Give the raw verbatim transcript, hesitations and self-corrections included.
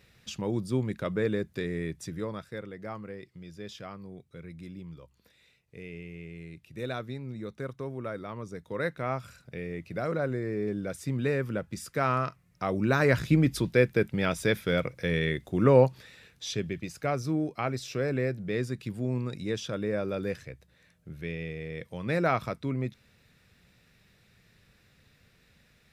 משמעות זו מקבלת צביון אחר לגמרי מזה שאנו רגילים לו. כדי להבין יותר טוב אולי למה זה קורה כך, כדאי אולי לשים לב לפסקה האולי הכי מצוטטת מהספר כולו, שבפסקה זו אליס שואלת באיזה כיוון יש עליה ללכת. ועונה לה החתול